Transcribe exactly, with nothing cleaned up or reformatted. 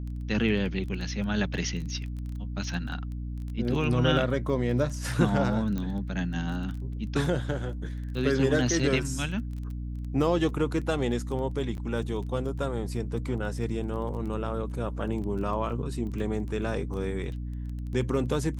Terrible la película, se llama La Presencia. No pasa nada. ¿Y tú ¿No alguna... me la recomiendas? No, no, para nada. ¿Y tú? ¿Tú has pues visto alguna serie es... mala? No, yo creo que también es como película. Yo cuando también siento que una serie no, no la veo que va para ningún lado o algo, simplemente la dejo de ver. De pronto hace